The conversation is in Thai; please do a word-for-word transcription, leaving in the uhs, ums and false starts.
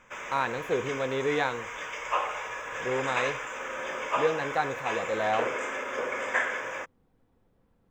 อ่านหนังสือพิมพ์วันนี้หรือยังรู้ไหมเรื่องนั้นการมีข่าวใหญ่ไปแล้ว